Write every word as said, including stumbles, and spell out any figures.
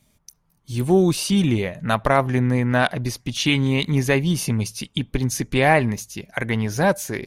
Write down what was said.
Его усилия, направленные на обеспечение независимости и принципиальности Организации,